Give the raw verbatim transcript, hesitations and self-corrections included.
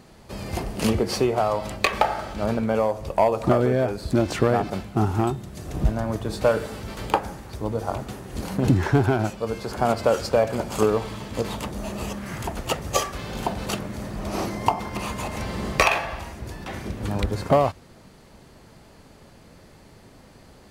And you can see how, you know, in the middle, all the coverage oh, yeah. is That's right. nothing. Uh-huh. And then we just start, it's a little bit hot. So let's just kind of start stacking it through. Oops. And then we just oh.